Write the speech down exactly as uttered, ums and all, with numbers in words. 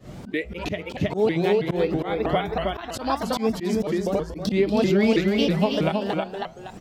Some of